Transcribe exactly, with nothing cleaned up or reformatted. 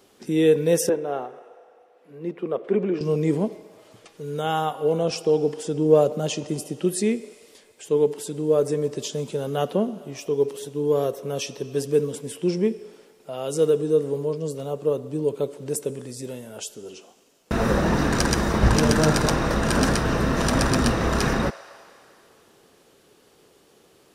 тие не се на ниту на приближно ниво на она што го поседуваат нашите институции, што го поседуваат земјите членки на НАТО и што го поседуваат нашите безбедносни служби, а, за да бидат во можност да направат било какво дестабилизирање на нашата држава.